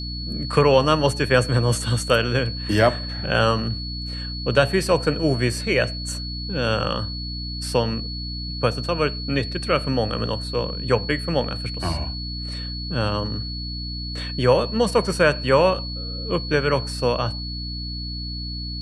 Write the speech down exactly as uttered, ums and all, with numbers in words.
corona måste ju finnas med någonstans där, eller hur? Japp. Um, och där finns också en ovisshet uh, som på ett sätt har varit nyttigt tror jag för många, men också jobbig för många förstås. Ja. Um, jag måste också säga att jag upplever också att